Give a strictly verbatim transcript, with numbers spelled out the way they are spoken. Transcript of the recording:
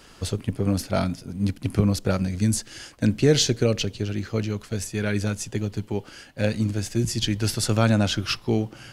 osób niepełnosprawnych, więc ten pierwszy kroczek, jeżeli chodzi o kwestię realizacji tego typu inwestycji, czyli dostosowania naszych szkół